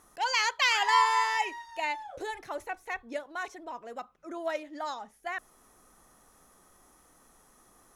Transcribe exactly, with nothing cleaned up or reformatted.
ก็แล้วแต่เลยแกเพื่อนเขาแซ่บๆเยอะมากฉันบอกเลยว่ารวยหล่อแซ่บ